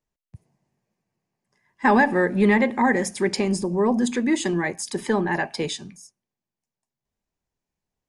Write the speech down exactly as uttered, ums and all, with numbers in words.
However, United Artists retains the world distribution rights to film adaptations.